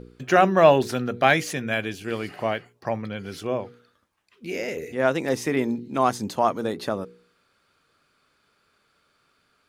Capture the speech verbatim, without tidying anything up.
The drum rolls and the bass in that is really quite prominent as well. Yeah. Yeah, I think they sit in nice and tight with each other.